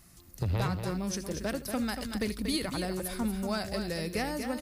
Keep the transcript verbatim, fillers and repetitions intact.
بعد موجة البرد فما إقبال كبير على الفحم والغاز